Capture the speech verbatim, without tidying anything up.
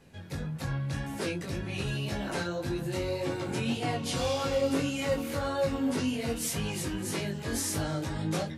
Think of me and I'll be there. We had joy, we had fun, we had seasons in the sun, but